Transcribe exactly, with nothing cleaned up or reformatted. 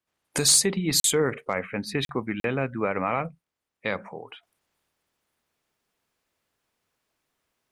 The city is served by Francisco Vilela do Amaral Airport.